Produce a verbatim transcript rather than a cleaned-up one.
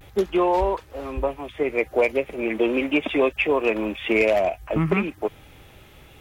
Yo, bueno, no sé, recuerdas, en el dos mil dieciocho renuncié a, al uh-huh. P R I, por,